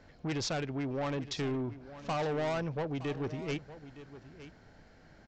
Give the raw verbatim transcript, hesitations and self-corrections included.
we decided we wanted to follow on what we did with the eight